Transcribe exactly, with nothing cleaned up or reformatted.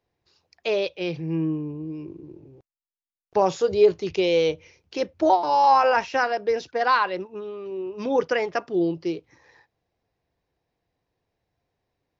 E, e mh, posso dirti che, che può lasciare ben sperare. mh, Moore trenta punti.